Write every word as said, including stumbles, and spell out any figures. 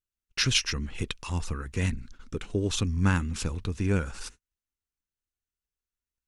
Tristram hit Arthur again, that horse and man fell to the earth.